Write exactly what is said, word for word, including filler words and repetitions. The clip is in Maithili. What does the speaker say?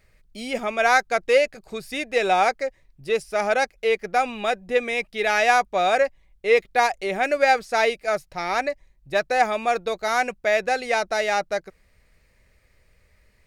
ई हमरा कतेक खुशी देलक जे शहरक एकदम मध्यमे किराया पर एकटा एहन व्यावसायिक स्थान जतय हमर दोकान पैदल यातायातक ।